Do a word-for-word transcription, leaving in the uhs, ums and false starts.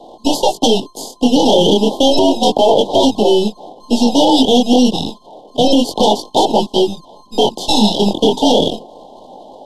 Missus Bates, the widow of a former member of my board, is a very old lady, always cost everything but tea and cocoa.